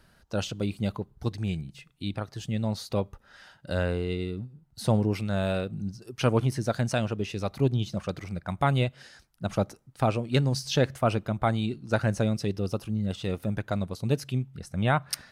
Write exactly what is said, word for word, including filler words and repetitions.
Teraz trzeba ich niejako podmienić i praktycznie non-stop są różne, przewodnicy zachęcają, żeby się zatrudnić, na przykład różne kampanie, na przykład twarzą, jedną z trzech twarzy kampanii zachęcającej do zatrudnienia się w M P K Nowosądeckim jestem ja.